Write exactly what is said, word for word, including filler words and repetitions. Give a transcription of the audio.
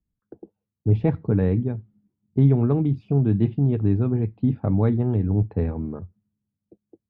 Mes chers collègues, ayons l'ambition de définir des objectifs à moyen et long terme.